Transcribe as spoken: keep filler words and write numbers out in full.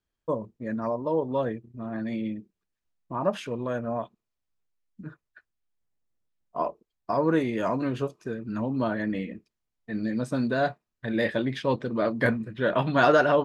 اه يعني على الله والله ما يعني ما اعرفش والله انا. ع- عمري عمري ما شفت ان هما يعني ان مثلا ده اللي هيخليك شاطر بقى بجد هم يقعدوا على القهوه